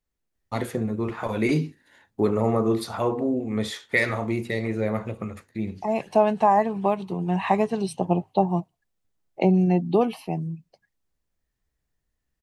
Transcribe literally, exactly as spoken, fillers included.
عارف ان دول حواليه، وان هما دول صحابه، مش كائن عبيط يعني زي ما احنا كنا فاكرين. أي- طب انت عارف برضو من الحاجات اللي استغربتها ان الدولفين